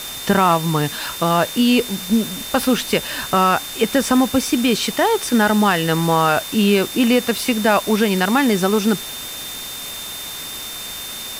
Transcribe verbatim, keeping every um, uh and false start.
травмы. И, послушайте, это само по себе считается нормальным, и, или это всегда уже ненормально и заложено